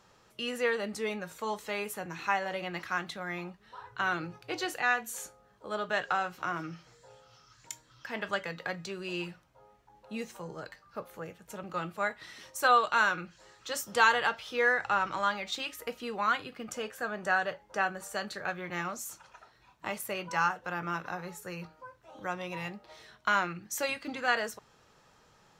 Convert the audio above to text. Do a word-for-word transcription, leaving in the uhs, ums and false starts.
easier than doing the full face and the highlighting and the contouring. Um, it just adds a little bit of um, kind of like a, a dewy, youthful look. Hopefully that's what I'm going for. So um, just dot it up here um, along your cheeks. If you want, you can take some and dot it down the center of your nose. I say dot, but I'm obviously rubbing it in. Um, so you can do that as well.